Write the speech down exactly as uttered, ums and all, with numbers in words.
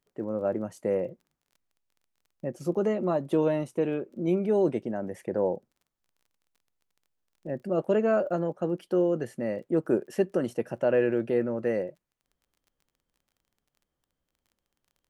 っていうものがありまして、えっと、そこで、まあ、上演してる人形劇なんですけど、えっと、まあ、これが、あの、歌舞伎とですね、よくセットにして語られる芸能で、